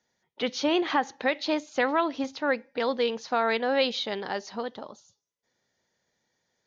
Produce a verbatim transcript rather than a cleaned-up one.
The chain has purchased several historic buildings for renovation as hotels.